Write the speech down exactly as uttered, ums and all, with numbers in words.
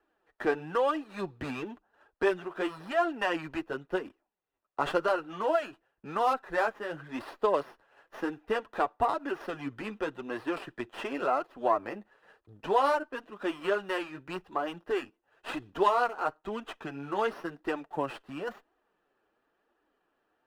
că noi iubim pentru că El ne-a iubit întâi. Așadar, noi, noua creație în Hristos, suntem capabili să-L iubim pe Dumnezeu și pe ceilalți oameni doar pentru că El ne-a iubit mai întâi. Și doar atunci când noi suntem conștienți